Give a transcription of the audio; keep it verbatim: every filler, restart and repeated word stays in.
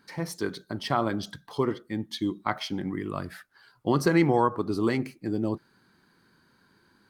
tested and challenged to put it into action in real life. I won't say any more, but there's a link in the notes.